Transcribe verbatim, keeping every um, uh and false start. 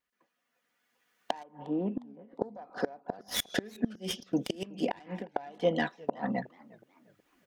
Beim Heben des Oberkörpers stülpen sich zudem die Eingeweide nach vorne.